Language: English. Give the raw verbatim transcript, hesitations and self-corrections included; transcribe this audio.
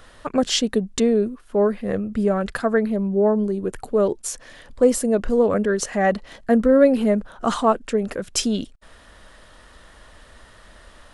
Not much she could do for him beyond covering him warmly with quilts, placing a pillow under his head, and brewing him a hot drink of tea.